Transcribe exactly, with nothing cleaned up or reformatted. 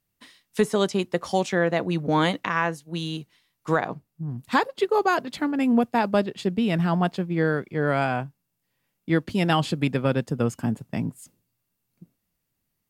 facilitate the culture that we want as we grow. How did you go about determining what that budget should be and how much of your your uh, your P and L should be devoted to those kinds of things?